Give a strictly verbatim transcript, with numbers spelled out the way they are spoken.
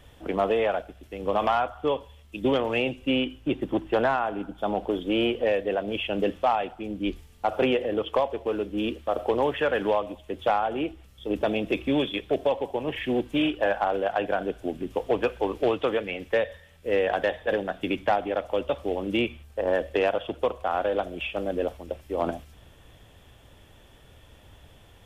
primavera che si tengono a marzo, i due momenti istituzionali, diciamo così, eh, della mission del F A I, quindi aprire, lo scopo è quello di far conoscere luoghi speciali, solitamente chiusi o poco conosciuti eh, al, al grande pubblico, Ov- oltre ovviamente eh, ad essere un'attività di raccolta fondi eh, per supportare la mission della Fondazione.